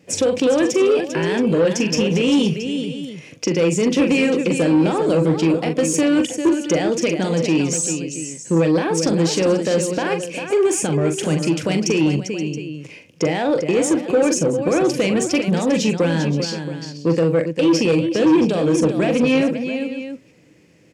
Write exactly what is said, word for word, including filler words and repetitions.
Let's talk loyalty and Loyalty T V. Today's interview is a long overdue episode with Dell Technologies, who were last on the show with us back in the summer of twenty twenty. Dell is, of course, a world-famous technology brand with over eighty-eight billion dollars of revenue